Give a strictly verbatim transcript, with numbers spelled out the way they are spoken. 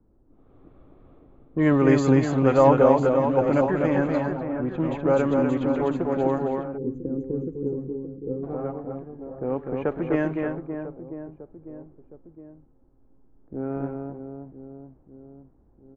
You can release, release and let it all go. Open up your hands, reach them, spread them, and reach them towards the floor. Reach down towards the floor. Go, push up again. Push up again. Push up again. Push up again. Good.